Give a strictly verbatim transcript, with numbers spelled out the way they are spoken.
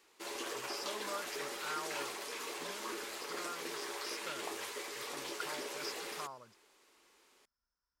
And so much of our end times study, which we call eschatology,